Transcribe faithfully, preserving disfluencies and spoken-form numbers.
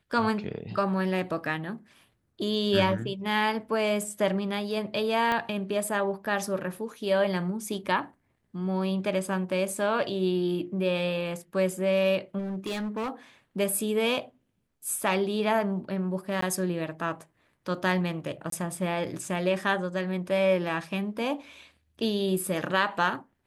como Ok. en, como en la época, ¿no? Y al Ujú. final, pues termina yen- ella empieza a buscar su refugio en la música, muy interesante eso, y después de un tiempo decide salir a- en, en búsqueda de su libertad, totalmente. O sea, se, al- se aleja totalmente de la gente y se rapa.